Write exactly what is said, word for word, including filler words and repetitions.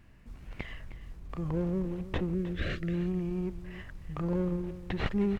Go to sleep, go to sleep.